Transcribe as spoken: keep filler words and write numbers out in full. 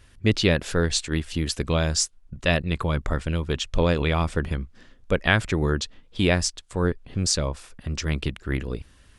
Mitya at first refused the glass that Nikolai Parfenovitch politely offered him, but afterwards he asked for it himself and drank it greedily.